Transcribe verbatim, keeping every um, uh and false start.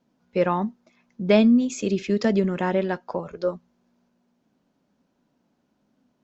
Però, Danny si rifiuta di onorare l'accordo.